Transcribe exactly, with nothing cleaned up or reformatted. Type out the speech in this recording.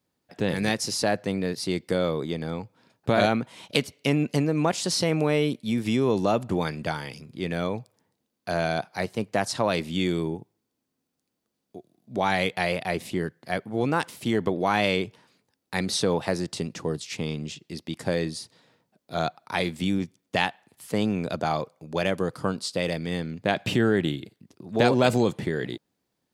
thing. And that's a sad thing to see it go, you know? But um, it's in, in the much the same way you view a loved one dying, you know? Uh, I think that's how I view why I, I fear, I, well, not fear, but why I'm so hesitant towards change is because uh, I view that thing about whatever current state I'm in. That purity, well, that level of purity.